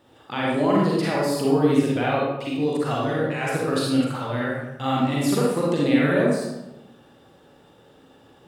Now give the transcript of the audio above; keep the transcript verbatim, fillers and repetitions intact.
I wanted to tell stories about people of color as a person of color, um, and sort of flip the narratives.